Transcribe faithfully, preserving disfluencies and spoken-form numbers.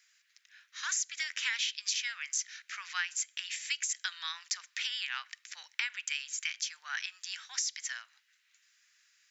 Hospital cash insurance provides a fixed amount of payout for every day that you are in the hospital.